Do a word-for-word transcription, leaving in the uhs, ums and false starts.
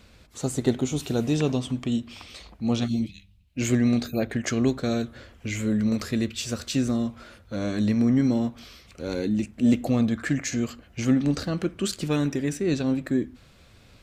Ça, c'est quelque chose qu'elle a déjà dans son pays. Moi, j'aime, je veux lui montrer la culture locale, je veux lui montrer les petits artisans, euh, les monuments, euh, les, les coins de culture. Je veux lui montrer un peu tout ce qui va l'intéresser et j'ai envie que